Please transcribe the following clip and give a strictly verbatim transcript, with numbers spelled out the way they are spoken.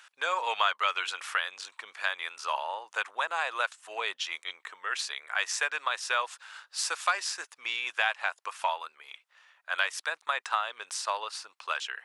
Know, O my brothers and friends and companions all, that when I left voyaging and commercing, I said in myself, Sufficeth me that hath befallen me, and I spent my time in solace and pleasure.